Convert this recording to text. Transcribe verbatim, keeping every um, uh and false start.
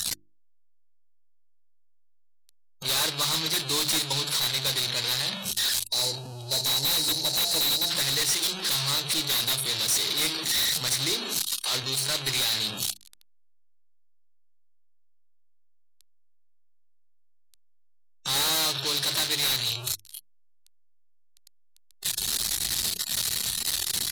यार वहाँ मुझे दो चीज बहुत खाने का दिल कर रहा है, और बताना ये पता कर लेना पहले से कि कहाँ की ज्यादा फेमस है, एक मछली और दूसरा बिरयानी। हाँ कोलकाता बिरयानी।